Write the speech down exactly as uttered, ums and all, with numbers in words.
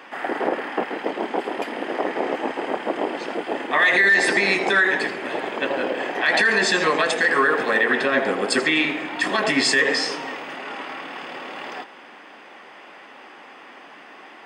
All right, here is the B thirty. I turn this into a much bigger airplane every time, though. It's a B twenty-six.